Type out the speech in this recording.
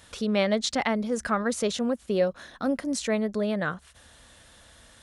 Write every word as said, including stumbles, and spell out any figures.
He managed to end his conversation with Theo unconstrainedly enough.